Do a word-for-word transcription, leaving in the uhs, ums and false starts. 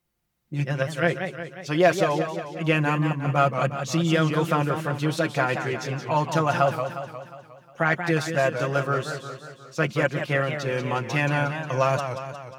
Yeah, that's right. So yeah, so again, I'm about a C E O and co-founder of Frontier Psychiatry. It's an all telehealth practice that delivers psychiatric care into Montana, Alaska,